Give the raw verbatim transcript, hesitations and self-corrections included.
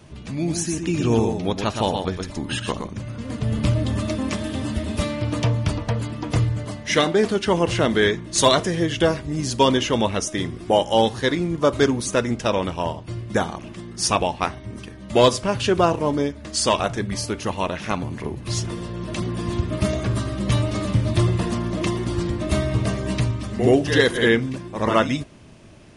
موسیقی رو متفاوت گوش کن. شنبه تا چهارشنبه ساعت هجده میزبان شما هستیم با آخرین و بروزترین ترانه ها در صباحنگ. بازپخش برنامه ساعت بیست و چهار همان روز. موج اف ام رادیو